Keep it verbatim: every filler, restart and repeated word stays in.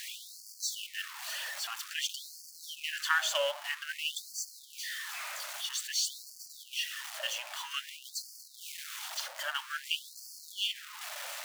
So it's pushed in the tarsal and the agents. Just this, as you pull it, it's kind of working.